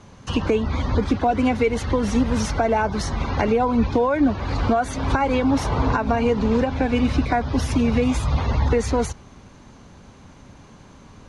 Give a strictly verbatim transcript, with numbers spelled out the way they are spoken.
que tem, porque podem haver explosivos espalhados ali ao entorno, nós faremos a varredura para verificar possíveis pessoas